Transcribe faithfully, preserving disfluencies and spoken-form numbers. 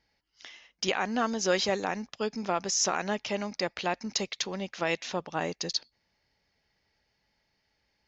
Die Annahme solcher Landbrücken war bis zur Anerkennung der Plattentektonik weit verbreitet.